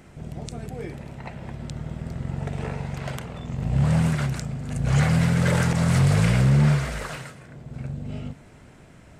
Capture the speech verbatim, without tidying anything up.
Mostra le buie.